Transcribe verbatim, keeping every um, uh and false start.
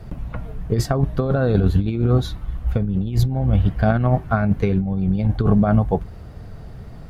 Es autora de los libros "Feminismo mexicano ante el movimiento urbano popular.